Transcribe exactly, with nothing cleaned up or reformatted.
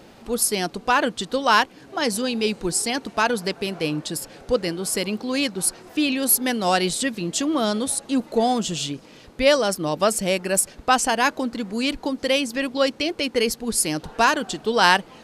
por cento para o titular, mais um vírgula cinco por cento para os dependentes, podendo ser incluídos filhos menores de vinte e um anos e o cônjuge. Pelas novas regras, passará a contribuir com três vírgula oitenta e três por cento para o titular,